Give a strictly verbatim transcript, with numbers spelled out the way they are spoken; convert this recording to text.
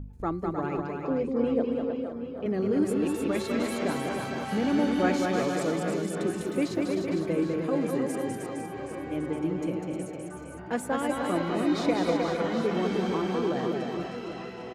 From the right, who is kneeling. In a loose expressionist style, minimal brush strokes are used to efficiently convey the poses and the details. Aside from one shadow behind the woman on the left,